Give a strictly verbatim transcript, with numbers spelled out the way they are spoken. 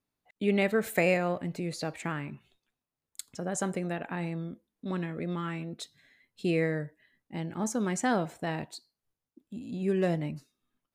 You never fail until you stop trying. So that's something that I want to remind here, and also myself, that you're learning.